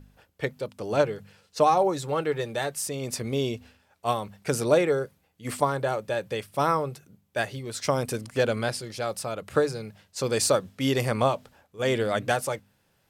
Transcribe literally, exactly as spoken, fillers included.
picked up the letter. So I always wondered in that scene to me, because um, later you find out that they found that he was trying to get a message outside of prison, so they start beating him up later. Like, that's like